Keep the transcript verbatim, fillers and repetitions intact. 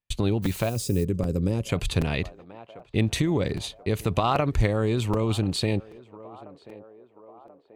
will be fascinated by the matchups tonight in two ways. If the bottom pair is Rosen and Sanchez,